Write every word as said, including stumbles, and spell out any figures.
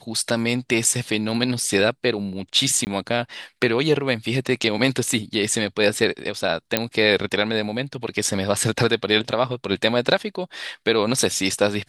Justamente ese fenómeno se da, pero muchísimo acá. Pero oye, Rubén, fíjate que de momento sí, ya se me puede hacer, o sea, tengo que retirarme de momento porque se me va a hacer tarde para ir al trabajo por el tema de tráfico, pero no sé si estás disponible.